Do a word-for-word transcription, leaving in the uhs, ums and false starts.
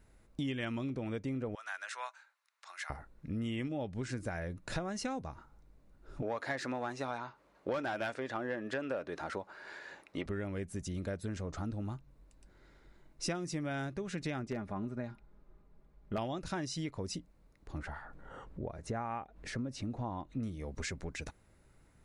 一脸懵懂地盯着我奶奶说：“彭婶儿，你莫不是在开玩笑吧？”我开什么玩笑呀？我奶奶非常认真地对她说：“你不认为自己应该遵守传统吗？乡亲们都是这样建房子的呀。”老王叹息一口气：“彭婶儿，我家什么情况你又不是不知道。